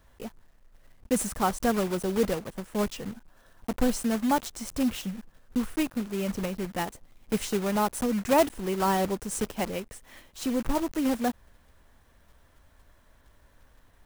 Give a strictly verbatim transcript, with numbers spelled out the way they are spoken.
Missus Costello was a widow with a fortune, a person of much distinction, who frequently intimated that, if she were not so dreadfully liable to sick headaches, she would probably have left